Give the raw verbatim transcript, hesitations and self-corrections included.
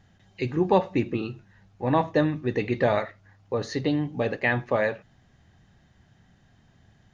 A group of people, one of them with a guitar, were sitting by the campfire.